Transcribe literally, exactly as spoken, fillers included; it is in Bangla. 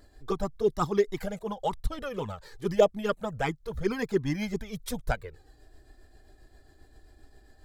কথা তো তাহলে এখানে কোনো অর্থই রইল না যদি আপনি আপনার দায়িত্ব ফেলে রেখে বেরিয়ে যেতে ইচ্ছুক থাকেন।